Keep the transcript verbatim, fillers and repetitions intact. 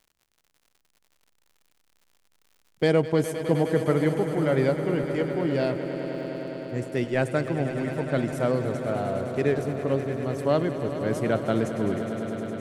Pero pues como que perdió popularidad con el tiempo, ya, este, ya están como muy focalizados hasta, ¿quieres un CrossFit más suave? Pues puedes ir a tal estudio.